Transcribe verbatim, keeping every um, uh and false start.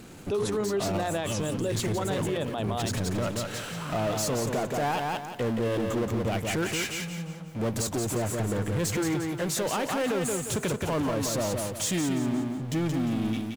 Those rumors and that accident led to one idea in my mind. Just kind of nuts. Uh, so I got that, and then grew up in a black church, went to school for African American history, and so I kind of took it upon myself to do the